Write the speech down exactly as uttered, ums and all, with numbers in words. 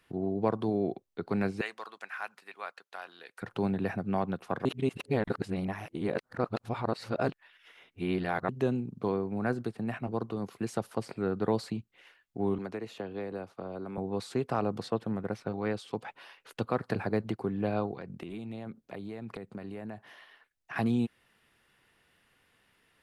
وبرضو كنا ازاي برضو بنحدد الوقت بتاع الكرتون اللي احنا بنقعد نتفرج عليه زي ناحية فحرس في قلب. هي جدا بمناسبة إن إحنا برضو في- لسه في فصل دراسي والمدارس شغالة. فلما بصيت على بساط المدرسة وهي الصبح افتكرت الحاجات دي كلها وقد إيه إن هي أيام كانت مليانة حنين.